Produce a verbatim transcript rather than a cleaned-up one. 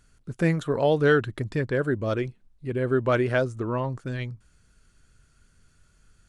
The things were all there to content everybody, yet everybody has the wrong thing.